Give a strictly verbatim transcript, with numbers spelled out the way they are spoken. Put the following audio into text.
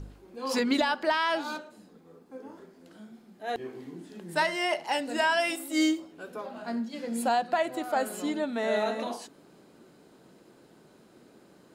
J'ai mis la plage. Ça y est, Andy a réussi. Attends. Ça n'a pas été facile, mais... Euh,